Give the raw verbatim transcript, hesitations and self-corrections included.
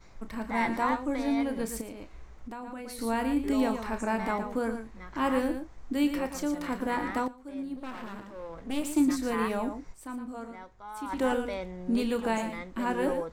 थाग्रा दाउफोरजों लोगोसे दावबायस'आरि दैयाव थाग्रा दाउफोर आरो दै खाथियाव थाग्रा दाउफोरनि बाहा बे सेंक्सुवेरियाव सांभर, चितल, नीलगाय आरो